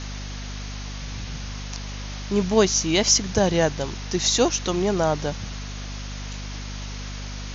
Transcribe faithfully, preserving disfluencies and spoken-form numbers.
Не бойся, я всегда рядом. Ты все, что мне надо.